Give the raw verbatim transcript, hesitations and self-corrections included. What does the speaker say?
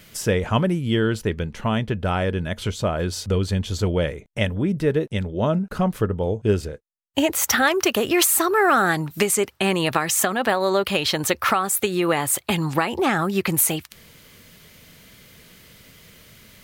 say how many years they've been trying to diet and exercise those inches away. And we did it in one comfortable visit. It's time to get your summer on. Visit any of our Sono Bello locations across the U S, and right now you can save